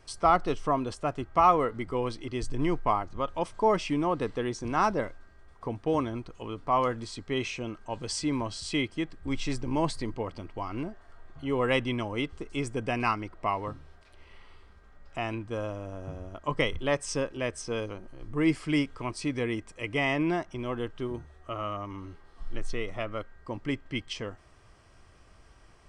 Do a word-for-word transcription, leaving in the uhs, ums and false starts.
started from the static power because it is the new part, but of course you know that there is another component of the power dissipation of a C M O S circuit, which is the most important one. You already know it, is the dynamic power. And uh, okay, let's uh, let's uh, briefly consider it again in order to um, let's say have a complete picture.